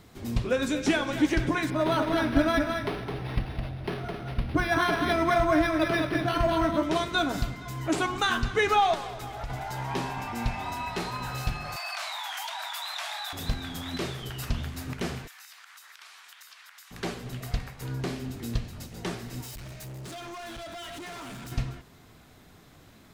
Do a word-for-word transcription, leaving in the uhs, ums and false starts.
Ladies and gentlemen, could you please for the last time tonight put your hands together where we're here in the business all over from London. Mister Matt Bebo.